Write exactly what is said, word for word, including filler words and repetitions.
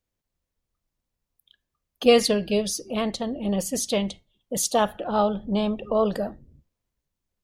Gazer gives Anton an assistant, a stuffed owl named Olga.